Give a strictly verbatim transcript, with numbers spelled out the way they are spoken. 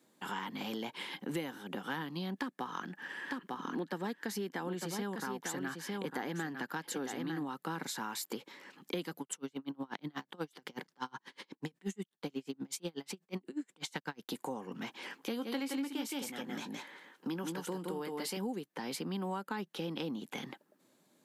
ääneille Werder-äänien tapaan, tapaan. Mutta vaikka siitä olisi, Mutta vaikka seurauksena, siitä olisi seurauksena, että emäntä katsoisi että minua karsaasti, eikä kutsuisi minua enää toista kertaa, me pysyttelisimme siellä sitten yhdessä kaikki kolme ja juttelisimme keskenämme. Minusta, Minusta tuntuu, että se huvittaisi minua kaikkein eniten.